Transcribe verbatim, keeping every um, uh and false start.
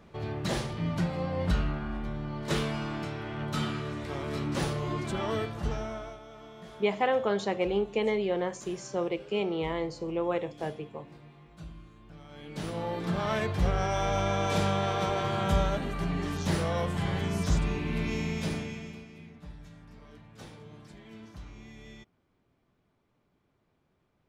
Viajaron con Jacqueline Kennedy Onassis sobre Kenia en su globo aerostático.